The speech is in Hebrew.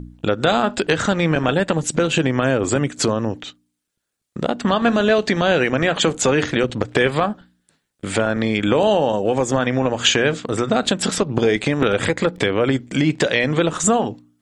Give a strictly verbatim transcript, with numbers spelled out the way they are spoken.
לדעת איך אני ממלא את המצבר שלי מהר, זה מקצוענות. לדעת מה ממלא אותי מהר. אם אני עכשיו צריך להיות בטבע, ואני לא, רוב הזמן אני מול המחשב, אז לדעת שאני צריך לעשות ברייקים וללכת לטבע, להיטען ולחזור.